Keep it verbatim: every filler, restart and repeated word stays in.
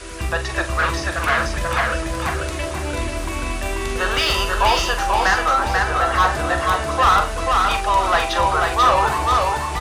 but to the great American pirate. The League also drew members and had, had club, club people like Gilbert Rowe,